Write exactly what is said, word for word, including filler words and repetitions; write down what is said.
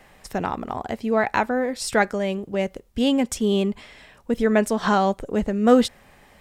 It's phenomenal. If you are ever struggling with being a teen, with your mental health, with emotion,